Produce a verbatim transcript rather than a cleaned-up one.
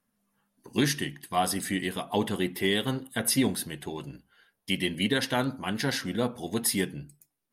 Berüchtigt war sie für ihre autoritären Erziehungsmethoden, die den Widerstand mancher Schüler provozierten.